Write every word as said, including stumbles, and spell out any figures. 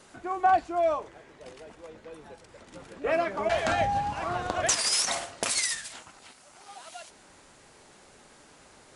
Tout macho. Viens là,